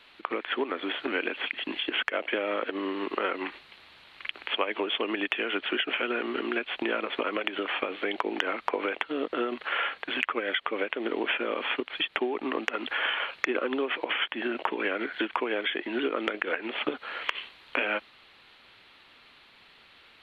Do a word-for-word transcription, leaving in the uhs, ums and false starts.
Spekulation, das wissen wir letztlich nicht. Es gab ja im, ähm, zwei größere militärische Zwischenfälle im, im letzten Jahr. Das war einmal diese Versenkung der Korvette, ähm, der südkoreanischen Korvette mit ungefähr vierzig Toten und dann den Angriff auf diese koreanische, südkoreanische Insel an der Grenze. Äh,